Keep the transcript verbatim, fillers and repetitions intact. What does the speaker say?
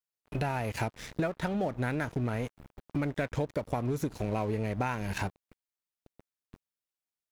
ได้ครับแล้วทั้งหมดนั้นน่ะคุณไม้มันกระทบกับความรู้สึกของเรายังไงบ้างอะครับ